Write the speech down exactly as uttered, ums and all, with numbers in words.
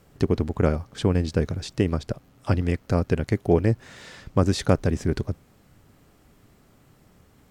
ってことを僕ら少年時代から知っていました。アニメーターっていうのは結構ね貧しかったりするとか